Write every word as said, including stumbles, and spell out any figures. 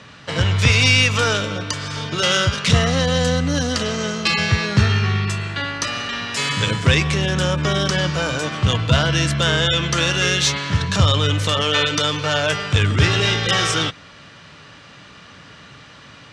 And vive le Canada. They're breaking up an empire. Nobody's buying British, calling for an umpire. It really isn't